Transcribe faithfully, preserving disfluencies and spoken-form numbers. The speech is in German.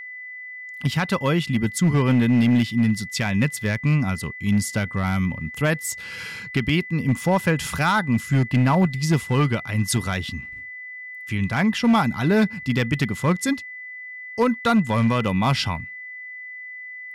Ich hatte euch, liebe Zuhörenden, nämlich in den sozialen Netzwerken, also Instagram und Threads, gebeten, im Vorfeld Fragen für genau diese Folge einzureichen. Vielen Dank schon mal an alle, die der Bitte gefolgt sind. Und dann wollen wir doch mal schauen.